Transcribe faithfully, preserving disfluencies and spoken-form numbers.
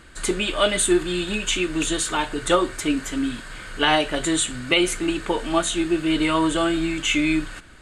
To be honest with you, YouTube was just like a joke thing to me. Like, I just basically put my stupid videos on YouTube.